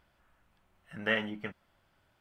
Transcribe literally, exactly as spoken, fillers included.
and then you can